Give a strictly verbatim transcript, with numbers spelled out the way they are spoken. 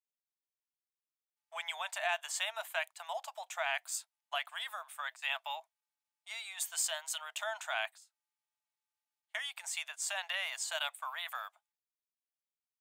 When you want to add the same effect to multiple tracks, like reverb for example, you use the sends and return tracks. Here you can see that send A is set up for reverb.